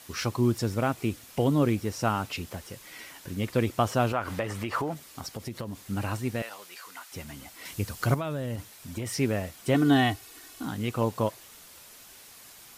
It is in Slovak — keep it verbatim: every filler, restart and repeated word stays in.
už šokujúce zvraty, ponoríte sa a čítate. Pri niektorých pasážach bez dychu a s pocitom mrazivého dychu na temene. Je to krvavé, desivé, temné a niekoľko